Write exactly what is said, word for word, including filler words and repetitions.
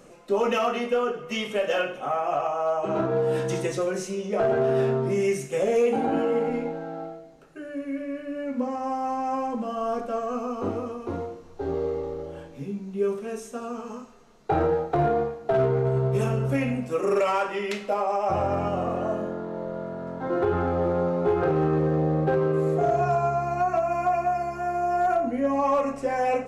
Tonalito di fedeltà, triste sol sia risgheni prima amata, indio festa e al fin tradita, fammi orter